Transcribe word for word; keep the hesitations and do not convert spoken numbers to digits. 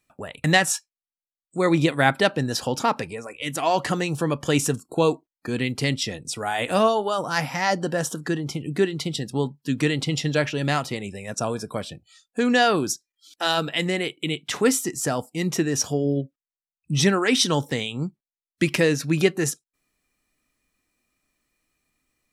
way. And that's where we get wrapped up in this whole topic, is like, it's all coming from a place of, quote, good intentions, right? Oh, well, I had the best of good inten- good intentions. Well, do good intentions actually amount to anything? That's always a question. Who knows? Um, and then it, and it twists itself into this whole generational thing, because we get this